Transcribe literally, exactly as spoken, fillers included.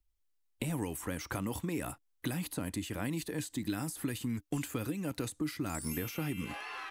Aerofresh kann noch mehr. Gleichzeitig reinigt es die Glasflächen und verringert das Beschlagen der Scheiben.